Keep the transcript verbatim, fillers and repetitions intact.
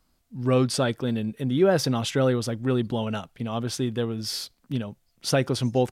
road cycling in, in the U S and Australia was like really blowing up. You know, obviously there was, you know, cyclists from both